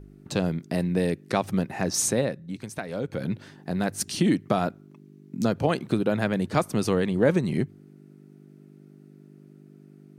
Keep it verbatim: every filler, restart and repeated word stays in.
term and the government has said you can stay open, and that's cute, but no point because we don't have any customers or any revenue.